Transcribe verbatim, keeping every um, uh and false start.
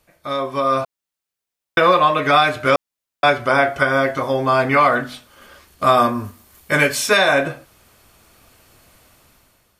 of, uh, you know, and on the guy's belt, the guy's backpack, the whole nine yards. Um, and it said,